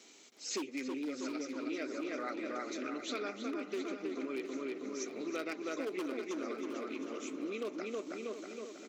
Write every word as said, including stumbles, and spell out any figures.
Sí, bienvenidos a la sintonía de la radio Nacional Uppsala, noventa y ocho punto nueve, como modulada, como viendo que tiene unos minutos, minutos, minutos.